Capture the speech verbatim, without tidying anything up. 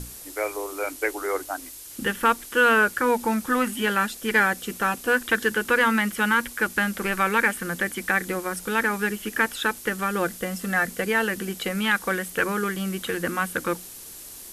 nivelul întregului organism. De fapt, ca o concluzie la știrea citată, cercetătorii au menționat că pentru evaluarea sănătății cardiovasculare au verificat șapte valori: tensiunea arterială, glicemia, colesterolul, indicele de masă corporală